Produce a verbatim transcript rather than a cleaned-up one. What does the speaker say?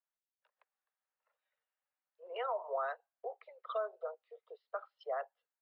Néanmoins, aucune preuve d'un culte spartiate